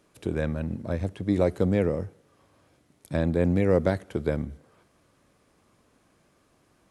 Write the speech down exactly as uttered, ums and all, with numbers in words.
to them, and I have to be like a mirror and then mirror back to them